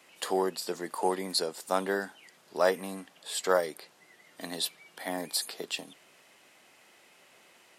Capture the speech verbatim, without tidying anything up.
towards the recordings of thunder, lightning, strike, and his parents' kitchen.